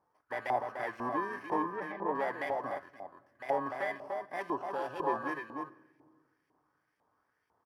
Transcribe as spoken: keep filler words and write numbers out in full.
و برپذیری کلی هم رو واردش نبود. با مثال اگه صاحب یک